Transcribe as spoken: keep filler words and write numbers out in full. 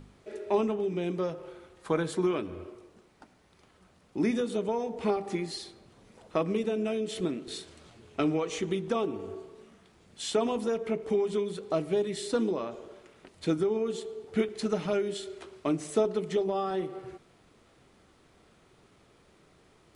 Honourable Member for East Lewin. Leaders of all parties have made announcements on what should be done. Some of their proposals are very similar to those put to the House on third of July